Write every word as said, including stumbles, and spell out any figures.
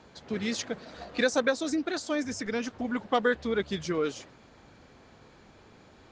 turística. Queria saber as suas impressões desse grande público para a abertura aqui de hoje.